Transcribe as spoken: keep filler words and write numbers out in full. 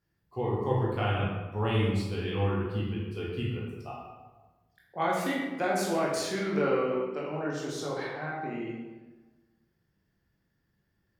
cor corporate kinda brains to in order to keep it to keep it at the top. Well, I think that's why too, the the owners are so happy